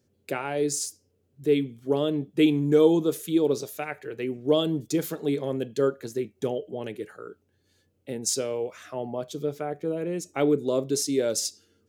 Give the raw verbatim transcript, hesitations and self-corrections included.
guys, they run, they know the field is a factor. They run differently on the dirt because they don't want to get hurt. And so how much of a factor that is, I would love to see us